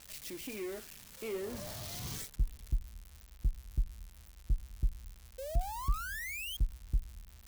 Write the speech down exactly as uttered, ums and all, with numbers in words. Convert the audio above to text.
to here is